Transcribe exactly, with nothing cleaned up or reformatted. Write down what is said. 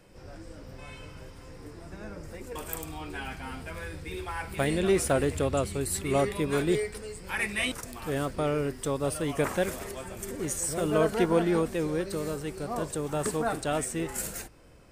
Finally साढ़े चौदह सौ इस लॉट की बोली। तो यहाँ पर चौदह सौ इकहत्तर इस लॉट की बोली होते हुए चौदह सौ इकहत्तर, चौदह सौ पचास से